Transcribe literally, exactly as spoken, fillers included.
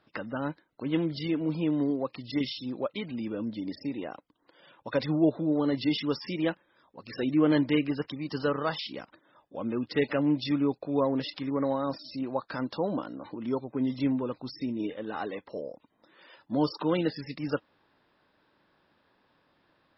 kadhaa kwenye mji muhimu wa kijeshi wa Idlib mjini Syria. Wakati huo huo, wanajeshi wa Syria wakisaidiwa na ndege za kivita za Russia wameuteka mji uliokuwa unashikiliwa na waasi wa Cantonment ulioko kwenye jimbo la kusini la Aleppo. Moscow inasisitiza